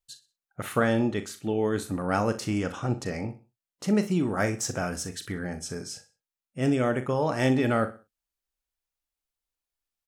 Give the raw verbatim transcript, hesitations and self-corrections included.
A friend explores the morality of hunting. Timothy writes about his experiences. In the article and in our